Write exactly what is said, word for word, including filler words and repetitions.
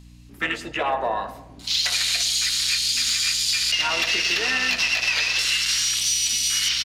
Finish the job off. Now we kick it in.